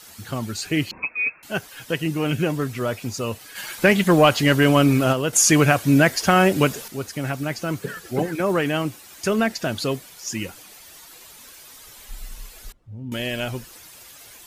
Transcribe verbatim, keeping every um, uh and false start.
conversation that can go in a number of directions. So thank you for watching, everyone. Uh, let's see what happens next time. What What's going to happen next time? Won't know right now until next time. So see ya. Oh, man, I hope...